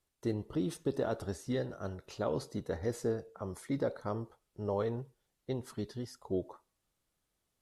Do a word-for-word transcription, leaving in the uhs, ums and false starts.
Den Brief bitte adressieren an Klaus-Dieter Hesse am Fliederkamp neun in Friedrichskoog.